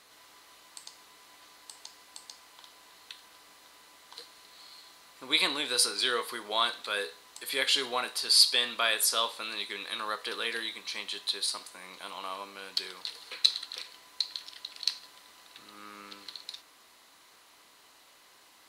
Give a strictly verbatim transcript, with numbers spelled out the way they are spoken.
We can leave this at zero if we want, but if you actually want it to spin by itself and then you can interrupt it later, you can change it to something, I don't know what I'm going to do. Mm.